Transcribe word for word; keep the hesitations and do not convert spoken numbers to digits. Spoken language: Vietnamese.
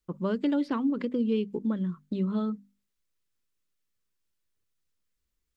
hợp với cái lối sống và cái tư duy của mình nhiều hơn.